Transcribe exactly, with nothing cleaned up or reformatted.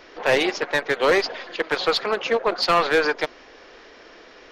aí, setenta e dois, tinha pessoas que não tinham condição, às vezes, de ter